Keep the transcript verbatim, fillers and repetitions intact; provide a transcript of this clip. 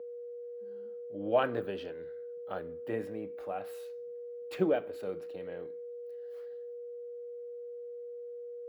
WandaVision on Disney Plus. Two episodes came out.